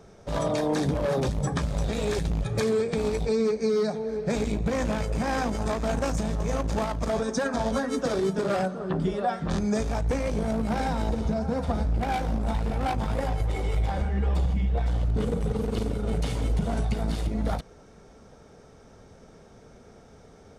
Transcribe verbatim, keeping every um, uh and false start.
Hey, ven acá, no perdas el tiempo, aprovecha el momento y tranquila, déjate llevar, échate pa' acá, abre la marea, tranquila.